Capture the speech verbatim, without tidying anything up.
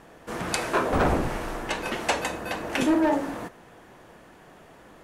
Давай.